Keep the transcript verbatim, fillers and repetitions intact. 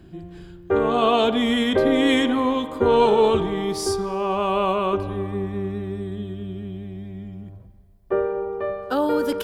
Aditino colisati. Oh, the